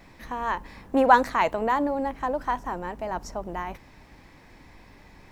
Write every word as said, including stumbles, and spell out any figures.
ค่ะมีวางขายตรงด้านนู้นนะคะลูกค้าสามารถไปรับชมได้